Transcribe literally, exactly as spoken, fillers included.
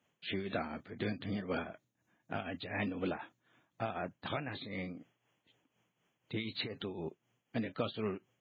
学的不断听话啊，加努了啊，他那些这一切都，俺告诉